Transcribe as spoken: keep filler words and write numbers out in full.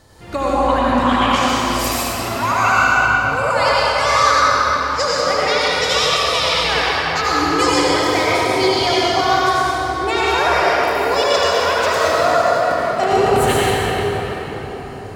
Go unpunished.